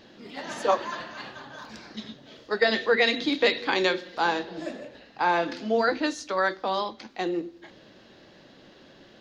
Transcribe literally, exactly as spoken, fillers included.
So we're going to we're going to keep it kind of uh, uh, more historical and